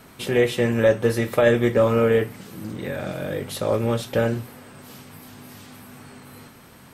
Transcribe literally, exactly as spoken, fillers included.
Installation, let the zip file be downloaded. Yeah, it's almost done.